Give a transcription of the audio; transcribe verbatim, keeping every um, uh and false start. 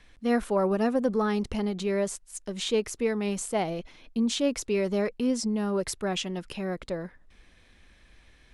Therefore, whatever the blind panegyrists of Shakespeare may say, in Shakespeare there is no expression of character.